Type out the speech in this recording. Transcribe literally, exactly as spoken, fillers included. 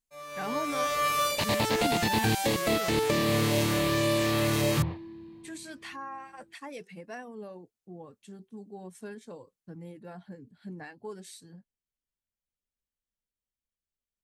然后呢，就是他，他也陪伴了我，就是度过分手的那一段很很难过的时